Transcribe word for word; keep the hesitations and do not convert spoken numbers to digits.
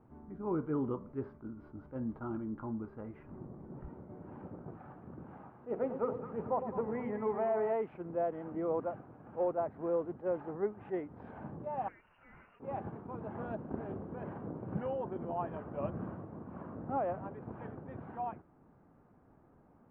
Before we build up distance and spend time in conversation. You think there's spotted some regional variation then in the Audax, Audax world in terms of route sheets? Yeah, yes, it's probably the first, uh, first northern line I've done. Oh yeah. And it's, it, it strikes